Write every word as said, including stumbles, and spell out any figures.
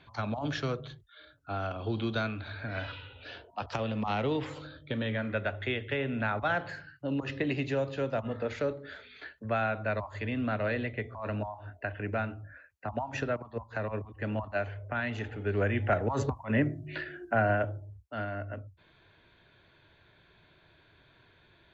تمام شد. حدوداً به قول معروف که میگن در دقیقه نود مشکل ایجاد شد، اما شد و در آخرین مراحلی که کار ما تقریباً تمام شده بود و قرار بود که ما در پنج فوریه پرواز بکنیم.